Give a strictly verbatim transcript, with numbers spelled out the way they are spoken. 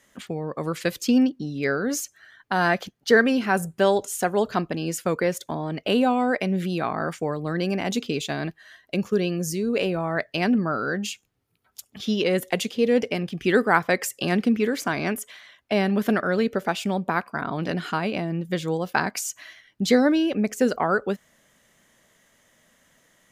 for over fifteen years. Uh, Jeremy has built several companies focused on A R and V R for learning and education, including Zoo A R and Merge. He is educated in computer graphics and computer science, and with an early professional background in high-end visual effects. Jeremy mixes art with